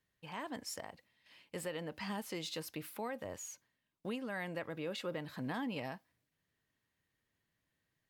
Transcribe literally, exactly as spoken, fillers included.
we haven't said is that in the passage just before this, we learned that Rabbi Yoshua ben Hanania